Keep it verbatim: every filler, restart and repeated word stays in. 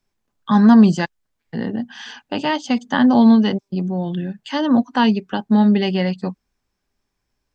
Anlamayacak dedi. Ve gerçekten de onun dediği gibi oluyor. Kendimi o kadar yıpratmama bile gerek yok.